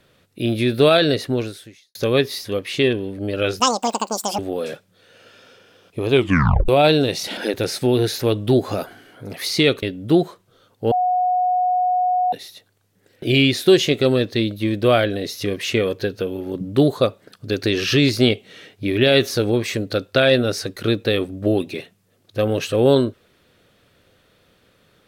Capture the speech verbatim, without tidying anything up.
Индивидуальность может существовать вообще в мироздании только как нечто живое. И вот эта индивидуальность – это свойство духа. Все дух, он индивидуальность. И источником этой индивидуальности, вообще вот этого вот духа, вот этой жизни является, в общем-то, тайна, сокрытая в Боге. Потому что Он